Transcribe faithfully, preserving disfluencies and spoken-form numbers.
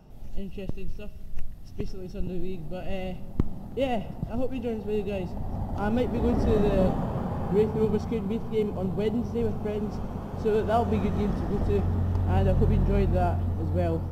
interesting stuff. It's basically Sunday week, but uh, yeah, I hope you enjoy this video, guys. I might be going to the Raith Rovers Craigieburn game on Wednesday with friends, so that'll be a good game to go to, and I hope you enjoyed that as well.